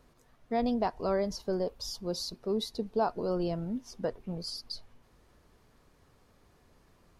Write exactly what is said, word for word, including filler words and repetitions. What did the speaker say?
Running back Lawrence Phillips was supposed to block Williams but missed.